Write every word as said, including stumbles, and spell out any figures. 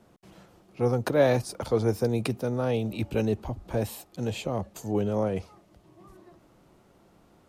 Roedd o'n grêt achos aethon ni gyda nain i brynu popeth yn y siop fwy neu lai.